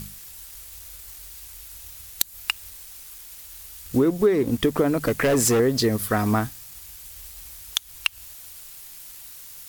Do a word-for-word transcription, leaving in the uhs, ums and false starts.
Webwe ntokura no kakra zero gem frama.